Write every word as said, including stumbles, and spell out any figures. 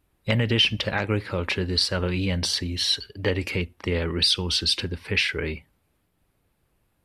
In addition to agriculture, the Saloenses dedicate their resources to the fishery.